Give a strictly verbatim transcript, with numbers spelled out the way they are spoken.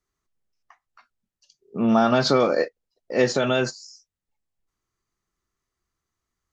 Mano, eso, eh, eso no es,